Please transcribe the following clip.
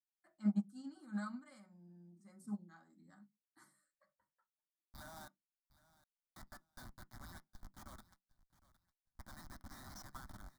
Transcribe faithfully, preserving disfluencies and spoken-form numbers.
En bikini y un hombre en, en zunga, diría.